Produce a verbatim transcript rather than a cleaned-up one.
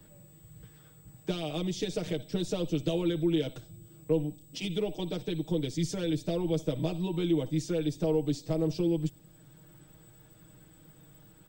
და ამის შესახებ ჩვენ საელჩოს დავალებული აქვს რომ ჭიდრო კონტაქტები გქონდეს ისრაელის მთავრობასთან, მადლობელი ვართ ისრაელის მთავრობის თანამშრომლობის